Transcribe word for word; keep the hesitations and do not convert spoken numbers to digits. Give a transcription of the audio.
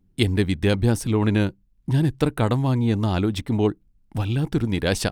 എന്റെ വിദ്യാഭ്യാസ ലോണിന് ഞാൻ എത്ര കടം വാങ്ങി എന്ന് ആലോചിക്കുമ്പോൾ വല്ലാത്തൊരു നിരാശ.